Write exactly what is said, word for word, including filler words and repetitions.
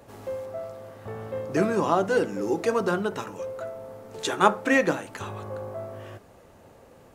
දෙවනි වාද ලෝකෙම දන්න තරුවක්. ජනප්‍රිය ගායිකාවක්.